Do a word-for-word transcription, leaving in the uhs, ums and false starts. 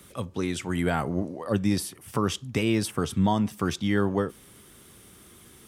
of Blaze were you at? Are these first days, first month, first year? Where?